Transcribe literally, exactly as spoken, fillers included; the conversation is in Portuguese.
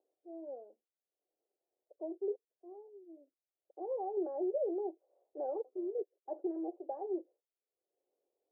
Hum, complicado. É, imagina. Não, sim. Aqui na minha cidade